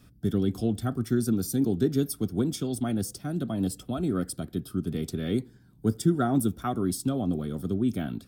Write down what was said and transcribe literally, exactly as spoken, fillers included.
Bitterly cold temperatures in the single digits with wind chills minus ten to minus twenty are expected through the day today, with two rounds of powdery snow on the way over the weekend.